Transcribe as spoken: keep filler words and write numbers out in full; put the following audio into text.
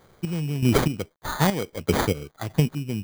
even when we see the pilot episode, I think even